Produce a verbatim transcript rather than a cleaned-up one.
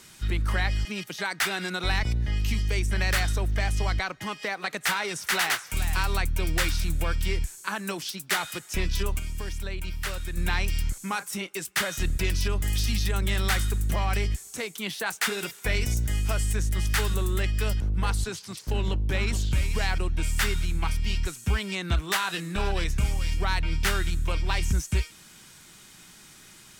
Been crack, lean for shotgun in the lack. Cute face and that ass so fast, so I gotta pump that like a tire's flat. I like the way she work it, I know she got potential. First lady for the night, my tent is presidential. She's young and likes to party, taking shots to the face. Her system's full of liquor, my system's full of bass. Rattle the city, my speakers bringing a lot of noise. Riding dirty but licensed to